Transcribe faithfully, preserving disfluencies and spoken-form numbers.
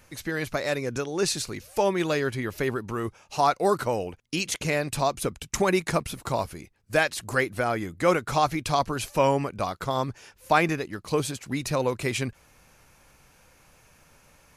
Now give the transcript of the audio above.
experience by adding a deliciously foamy layer to your favorite brew, hot or cold. Each can tops up to twenty cups of coffee. That's great value. Go to coffee toppers foam dot com. Find it at your closest retail location.